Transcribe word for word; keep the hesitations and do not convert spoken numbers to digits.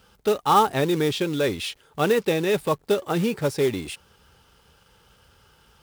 તો આ એનિમેશન લઈશ અને તેને ફક્ત અહીં ખસેડીશ.